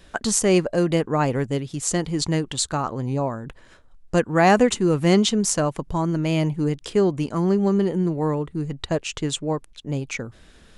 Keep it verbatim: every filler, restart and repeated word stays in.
not to save Odette Rider that he sent his note to Scotland Yard, but rather to avenge himself upon the man who had killed the only woman in the world who had touched his warped nature.